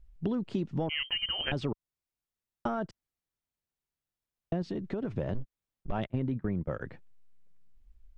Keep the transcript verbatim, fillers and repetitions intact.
Blue keep vulnerable as a but as it could have been by Andy Greenberg.